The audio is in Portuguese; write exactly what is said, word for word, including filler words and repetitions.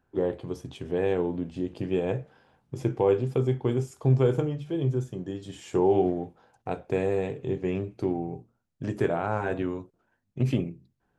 lugar que você tiver ou do dia que vier, você pode fazer coisas completamente diferentes, assim, desde show até evento literário, enfim.